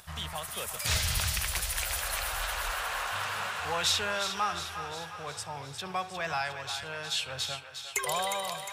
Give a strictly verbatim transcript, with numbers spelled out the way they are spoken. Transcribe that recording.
地方特色。我是曼福，我从津巴布韦来，我是学生。哦。